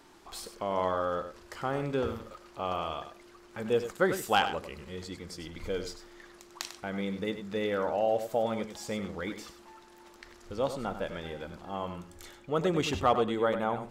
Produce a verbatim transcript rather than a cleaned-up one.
are kind of uh, they're very flat looking, as you can see, because I mean they they are all falling at the same rate. There's also not that many of them. Um, one thing we should probably do right now